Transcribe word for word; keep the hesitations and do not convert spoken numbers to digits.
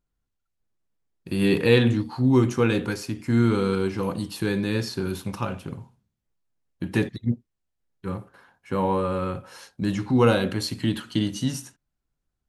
Et elle, du coup, euh, tu vois, elle avait passé que euh, genre X E N S euh, central, tu vois. Et peut-être, tu vois. Genre, euh, mais du coup, voilà, elle passait que les trucs élitistes.